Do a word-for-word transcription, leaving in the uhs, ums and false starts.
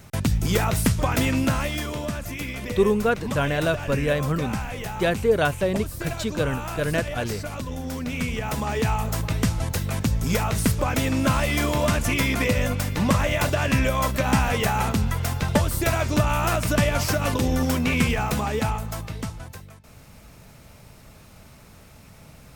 तुरुंगात जाण्याला पर्याय म्हणून त्याचे रासायनिक खच्चीकरण करण्यात आले.